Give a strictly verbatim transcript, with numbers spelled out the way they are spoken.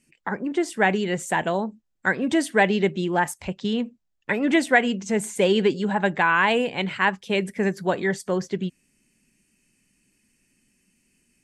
aren't you just ready to settle? Aren't you just ready to be less picky? Aren't you just ready to say that you have a guy and have kids because it's what you're supposed to be